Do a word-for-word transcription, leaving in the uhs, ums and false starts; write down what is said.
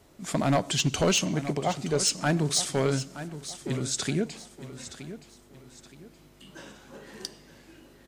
von einer optischen Täuschung mitgebracht, die das eindrucksvoll illustriert.